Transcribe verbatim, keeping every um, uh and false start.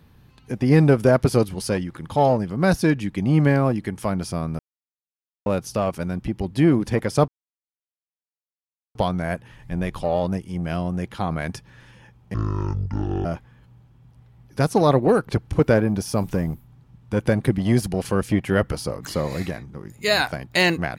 at the end of the episodes, we'll say you can call and leave a message, you can email, you can find us on the, all that stuff. And then people do take us up on that, and they call and they email and they comment. And uh, that's a lot of work to put that into something that then could be usable for a future episode. So again, we yeah, thank and Matt.